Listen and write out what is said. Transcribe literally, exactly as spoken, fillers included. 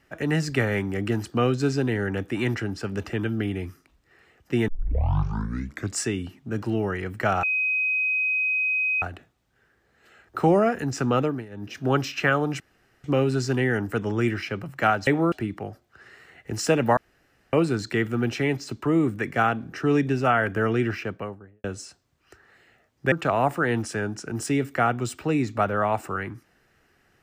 and his gang against Moses and Aaron at the entrance of the tent of meeting. The entire could see the glory of God. Korah and some other men once challenged Moses and Aaron for the leadership of God's they were people. Instead of our Moses gave them a chance to prove that God truly desired their leadership over his. They were to offer incense and see if God was pleased by their offering.